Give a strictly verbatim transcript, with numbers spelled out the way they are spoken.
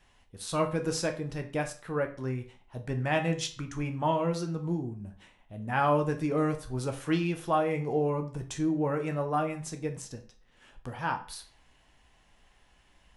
If Sarka the Second had guessed correctly, had been managed between Mars and the moon, and now that the Earth was a free-flying orb, the two were in alliance against it. Perhaps,